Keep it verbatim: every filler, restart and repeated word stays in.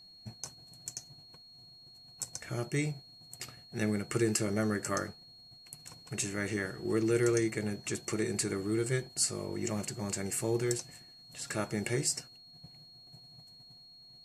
Copy. And then we're going to put it into a memory card, which is right here. We're literally going to just put it into the root of it, so you don't have to go into any folders. Just copy and paste.